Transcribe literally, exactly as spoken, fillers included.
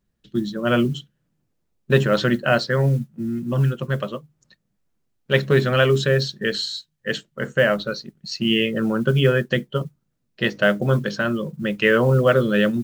exposición a la luz. De hecho, hace, ahorita- hace un- unos minutos me pasó. La exposición a la luz es, es, es, es fea. O sea, si, si en el momento que yo detecto que está como empezando, me quedo en un lugar donde haya mucha